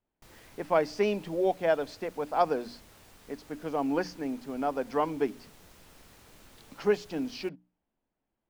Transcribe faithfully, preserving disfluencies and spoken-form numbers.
If I seem to walk out of step with others, it's because I'm listening to another drumbeat. Christians should